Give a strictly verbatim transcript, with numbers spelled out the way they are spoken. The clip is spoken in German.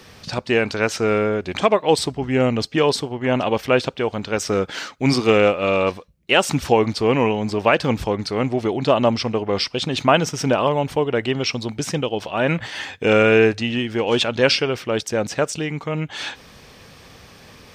habt ihr Interesse, den Tabak auszuprobieren, das Bier auszuprobieren, aber vielleicht habt ihr auch Interesse, unsere äh, ersten Folgen zu hören oder unsere weiteren Folgen zu hören, wo wir unter anderem schon darüber sprechen. Ich meine, es ist in der Aragon-Folge, da gehen wir schon so ein bisschen darauf ein, äh, die wir euch an der Stelle vielleicht sehr ans Herz legen können.